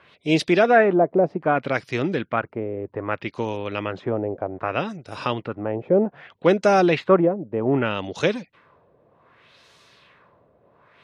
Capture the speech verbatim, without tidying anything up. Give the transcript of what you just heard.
Inspirada en la clásica atracción del parque temático La Mansión Encantada, The Haunted Mansion, cuenta la historia de una mujer